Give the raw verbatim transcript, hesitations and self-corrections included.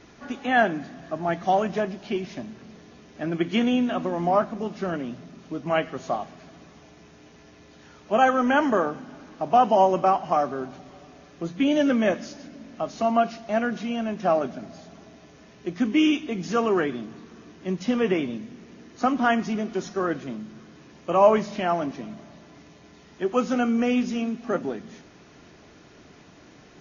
At the end of my college education and the beginning of a remarkable journey with Microsoft. What I remember above all about Harvard was being in the midst of so much energy and intelligence. It could be exhilarating, intimidating, sometimes even discouraging, but always challenging. It was an amazing privilege.